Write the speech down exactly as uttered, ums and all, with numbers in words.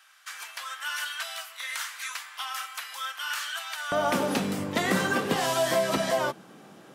The one I love, yeah, you are the one I love.